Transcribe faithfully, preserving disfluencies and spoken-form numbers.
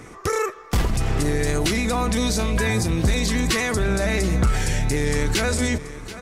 Yeah, we gon' do some things, some things you can't relate. Yeah, cause we